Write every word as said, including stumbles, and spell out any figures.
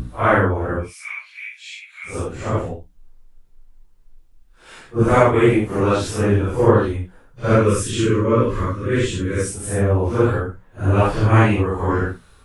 Firewater of trouble. Without waiting for legislative authority, Douglas issued a royal proclamation against the sale of liquor and left a mining recorder